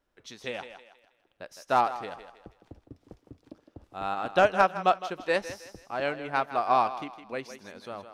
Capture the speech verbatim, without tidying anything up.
which is here. Let's start here. Uh, I don't have much of this. I only have like, ah, oh, I keep wasting it as well.